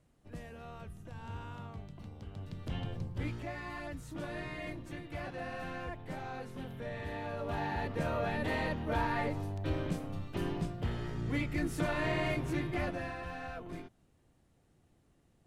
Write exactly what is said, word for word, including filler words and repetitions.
Little song. We can swing together cause we feel we're doing it right. We can swing together.